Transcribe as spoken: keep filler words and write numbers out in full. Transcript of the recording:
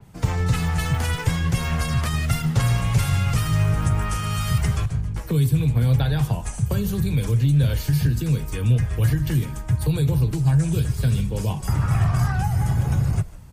各位听众朋友，大家好，欢迎收听美国之音的时事经纬节目，我是志远，从美国首都华盛顿向您播报。